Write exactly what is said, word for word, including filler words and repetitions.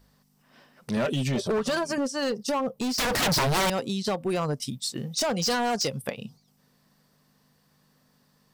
你要依据什么？我觉得这个是就像医生看起来要依照不一样的体质，像你现在要减肥，